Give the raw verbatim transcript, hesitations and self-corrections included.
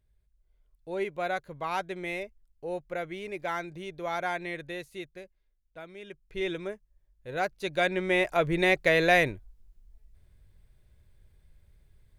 ओहि बरख बादमे, ओ प्रवीण गांधी द्वारा निर्देशित तमिल फिल्म रच्चगनमे अभिनय कयलनि।